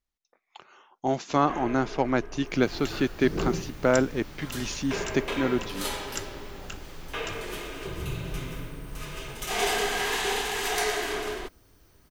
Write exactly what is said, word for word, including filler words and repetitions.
Enfin, en informatique, la société principale est Publicis Technologies.